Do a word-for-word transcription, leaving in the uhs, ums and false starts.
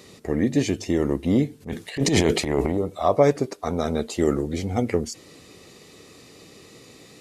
politische Theologie mit kritischer Theorie und arbeitet an einer theologischen Handlungsebene.